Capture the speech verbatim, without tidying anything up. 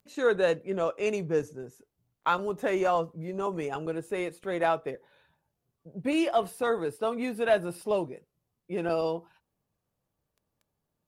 sure that, you know, any business, I'm going to tell y'all, you know me, I'm going to say it straight out there. Be of service. Don't use it as a slogan, you know.